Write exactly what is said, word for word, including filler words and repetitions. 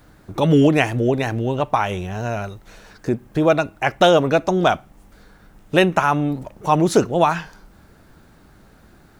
ก็มูดไงมูดไงมูดก็ไปอย่างเงี้ยคือพี่ว่านักแอคเตอร์มันก็ต้องแบบเล่นตามความรู้สึกว่าวะ